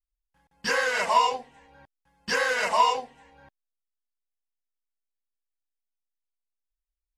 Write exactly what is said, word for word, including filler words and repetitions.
Yeah, ho. Yeah, ho.